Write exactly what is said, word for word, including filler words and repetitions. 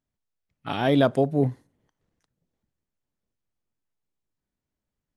Ay, la Popu.